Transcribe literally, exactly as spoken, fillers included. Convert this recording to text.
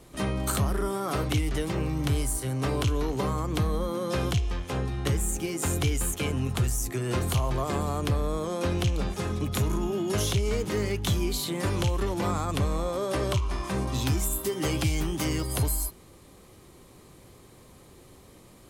Қарап едім несін ұрланып, біз кездескен күзгі қаланың, тұрушы еді кешім ұрланып, естілгенде құс